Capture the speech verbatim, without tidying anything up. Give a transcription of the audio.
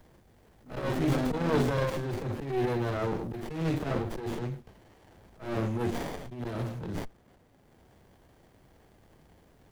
Uh, the full results are just completed in uh, the singing competition, um, which, you know, is